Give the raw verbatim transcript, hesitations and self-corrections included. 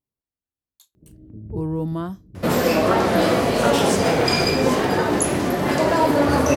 oroma